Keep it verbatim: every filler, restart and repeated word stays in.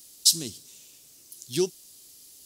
me. You'll